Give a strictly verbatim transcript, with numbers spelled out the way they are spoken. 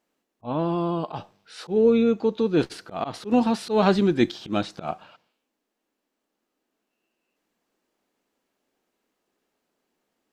ああ、あ、そういうことですか。あ、その発想は初めて聞きました。